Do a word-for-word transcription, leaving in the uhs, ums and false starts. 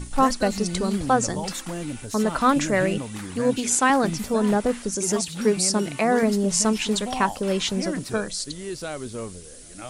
prospect is too unpleasant. On the contrary, you will be silent until another physicist proves some error in the assumptions or calculations of the first.